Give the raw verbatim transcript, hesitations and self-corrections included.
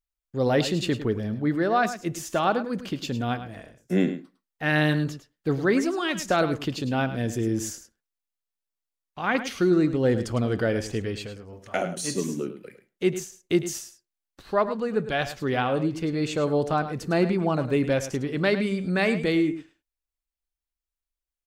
relationship with him, we realized it started with Kitchen Nightmares. Mm. And the reason why it started with Kitchen Nightmares is I truly believe it's one of the greatest T V shows of all time. Absolutely. It's, it's, it's probably the best reality T V show of all time. It's maybe one of the best T V. It may be, may be